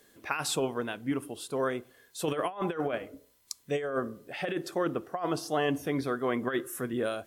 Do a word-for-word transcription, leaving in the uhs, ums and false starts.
Passover and that beautiful story. So they're on their way. They are headed toward the promised land. Things are going great for the uh,